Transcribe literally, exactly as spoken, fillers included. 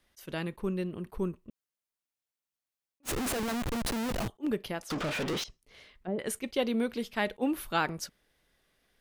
für deine Kundinnen und Kunden. Instagram funktioniert auch umgekehrt super für dich, weil es gibt ja die Möglichkeit, Umfragen zu